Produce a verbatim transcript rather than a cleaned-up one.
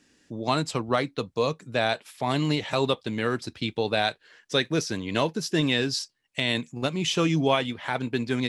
wanted to write the book that finally held up the mirror to people that it's like, listen, you know what this thing is, and let me show you why you haven't been doing it